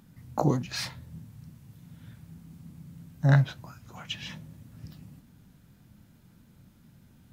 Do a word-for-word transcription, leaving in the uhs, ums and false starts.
Gorgeous. Absolutely gorgeous.